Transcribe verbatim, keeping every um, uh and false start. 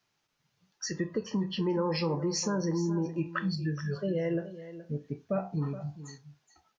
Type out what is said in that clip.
Cette technique mélangeant dessins animés et prises de vue réelles n'était pas inédite.